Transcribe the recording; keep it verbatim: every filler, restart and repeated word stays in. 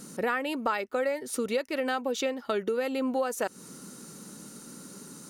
राणी बाय कडेन सूर्यकिरणा भशेन हळदुवें लिंबू आसा.